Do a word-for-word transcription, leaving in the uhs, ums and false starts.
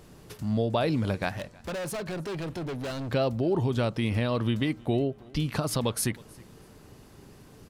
Mobile में लगा है। पर ऐसा करते करते दिव्यांका बोर हो जाती हैं और विवेक को तीखा सबक सिख